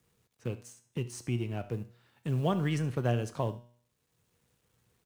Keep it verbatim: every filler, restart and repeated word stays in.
So it's it's speeding up, and and one reason for that is called